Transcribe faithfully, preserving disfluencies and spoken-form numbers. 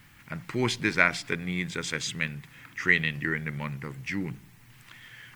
and post-disaster needs assessment training during the month of June.